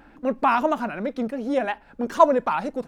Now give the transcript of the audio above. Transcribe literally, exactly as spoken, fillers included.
มันปลาเข้ามาขนาดนั้นไม่กินก็เหี้ยแล้วมึงเข้าไปในป่าให้กู